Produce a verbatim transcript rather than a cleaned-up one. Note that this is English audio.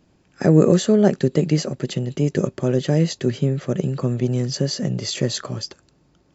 I would also like to take this opportunity to apologise to him for the inconveniences and distress caused